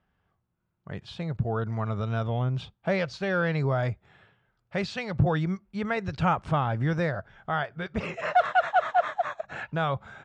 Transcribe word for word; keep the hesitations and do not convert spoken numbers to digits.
Wait, Singapore isn't one of the Netherlands. Hey, it's there anyway. Hey, Singapore, you you made the top five. You're there. All right. But no,